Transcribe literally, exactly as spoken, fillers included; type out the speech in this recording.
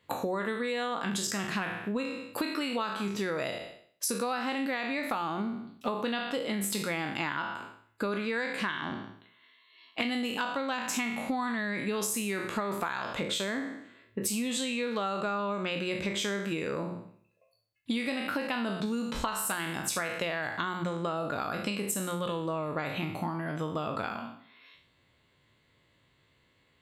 quarter reel. I'm just going to kind of quick, quickly walk you through it. So go ahead and grab your phone, open up the Instagram app, go to your account, and in the upper left-hand corner, you'll see your profile picture. It's usually your logo or maybe a picture of you. You're going to click on the blue plus sign that's right there on the logo. I think it's in the little lower right-hand corner of the logo.